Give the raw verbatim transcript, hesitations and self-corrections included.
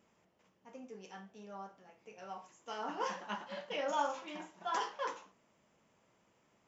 I think to be aunty lor to like take a lot of stuff take a lot of free stuff